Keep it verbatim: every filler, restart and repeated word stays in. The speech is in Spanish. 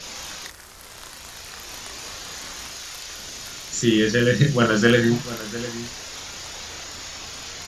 Sí, es el, bueno, es el, bueno, es el